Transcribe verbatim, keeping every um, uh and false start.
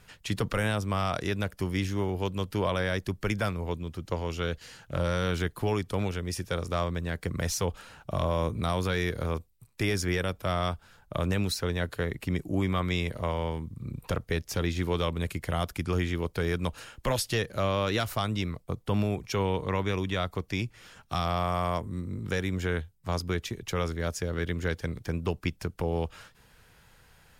či to pre nás má jednak tú výživovú hodnotu, ale aj tú pridanú hodnotu toho, že, že kvôli tomu, že my si teraz dávame nejaké mäso, naozaj tie zvieratá nemuseli nejakými újmami trpieť celý život alebo nejaký krátky, dlhý život, to je jedno. Proste ja fandím tomu, čo robia ľudia ako ty a verím, že vás bude čoraz viacej a verím, že aj ten, ten dopyt po